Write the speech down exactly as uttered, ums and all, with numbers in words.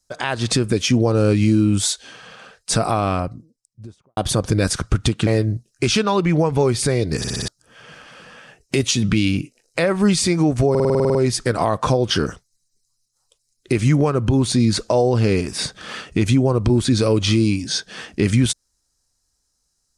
adjective that you want to use to uh, describe something that's particular. And it shouldn't only be one voice saying this. It should be every single voice in our culture. If you want to boost these old heads, if you want to boost these O Gs, if you